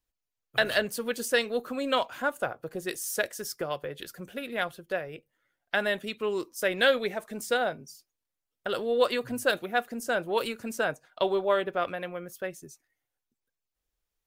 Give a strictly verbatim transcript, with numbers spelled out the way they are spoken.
And and so we're just saying, well, can we not have that because it's sexist garbage? It's completely out of date. And then people say, no, we have concerns. And like, well, what are your concerns? We have concerns. What are your concerns? Oh, we're worried about men and women's spaces.